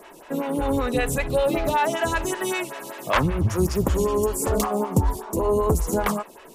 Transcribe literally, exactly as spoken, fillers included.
जैसे कोई गाए रागिनी हम तुझको सनम ओ सनम।